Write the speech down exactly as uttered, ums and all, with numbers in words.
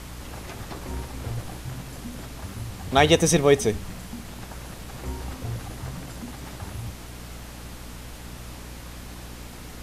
Najděte si dvojici.